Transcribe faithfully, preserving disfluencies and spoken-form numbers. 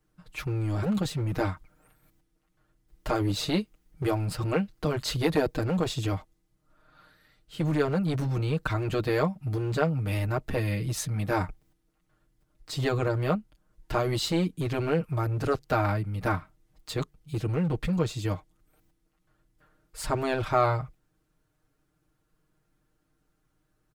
중요한 것입니다. 다윗이 명성을 떨치게 되었다는 것이죠. 히브리어는 이 부분이 강조되어 문장 맨 앞에 있습니다. 직역을 하면 다윗이 이름을 만들었다입니다. 즉 이름을 높인 것이죠. 사무엘하